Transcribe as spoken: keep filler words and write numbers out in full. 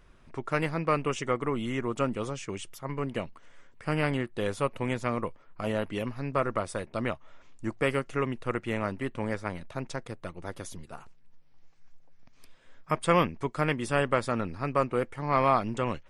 북한이 한반도 시각으로 이일 오전 여섯 시 오십삼 분경 평양 일대에서 동해상으로 아이알비엠 한 발을 발사했다며 육백여 킬로미터를 비행한 뒤 동해상에 탄착했다고 밝혔습니다. 합참은 북한의 미사일 발사는 한반도의 평화와 안정을